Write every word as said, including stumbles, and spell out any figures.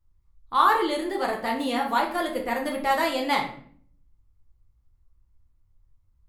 ஆறிலிருந்து வர தண்ணிய வாய்க்காலுக்கு திறந்து விட்டாதான் என்ன?